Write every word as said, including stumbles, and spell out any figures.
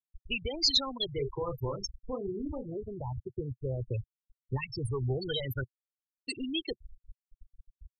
die deze zomer het decor vormt voor een nieuwe hedendaagse kunstwerken. Laat je verwonderen en ver... De unieke